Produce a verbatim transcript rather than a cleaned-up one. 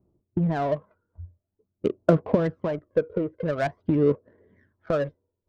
you know, of course, like the police can arrest you for